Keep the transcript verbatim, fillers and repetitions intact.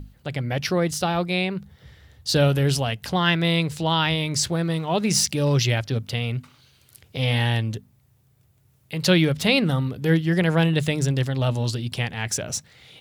like a Metroid style game. So there's like climbing, flying, swimming, all these skills you have to obtain. And until you obtain them, you're going to run into things in different levels that you can't access.